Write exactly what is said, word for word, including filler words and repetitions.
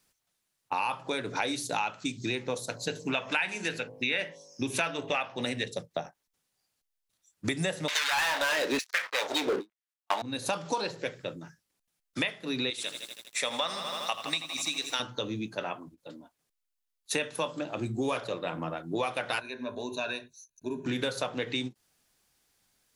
आपको एडवाइस आपकी ग्रेट और सक्सेसफुल अप्लाई नहीं दे सकती है, दूसरा दोस्तों आपको नहीं दे सकता है। बिजनेस में कोई आया ना है, रिस्पेक्ट एवरीबॉडी, हमने सबको रिस्पेक्ट करना है। मेक रिलेशन, संबंध अपनी किसी के साथ कभी भी खराब नहीं करना है। सेफ शॉप में अभी गोवा चल रहा है हमारा, गोवा का टारगेट में बहुत सारे ग्रुप लीडर्स अपने टीम